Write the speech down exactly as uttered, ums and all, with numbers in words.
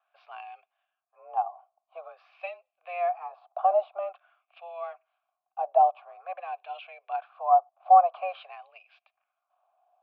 Slam. No. He was sent there as punishment for adultery. Maybe not adultery, but for fornication at least.